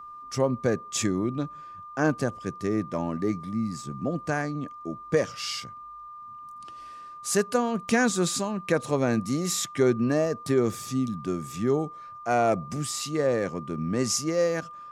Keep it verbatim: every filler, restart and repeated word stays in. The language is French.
Trumpet Tune, interprété dans l'église Montagne au Perche. C'est en quinze cent quatre-vingt-dix que naît Théophile de Viau à Boussières de Mézières,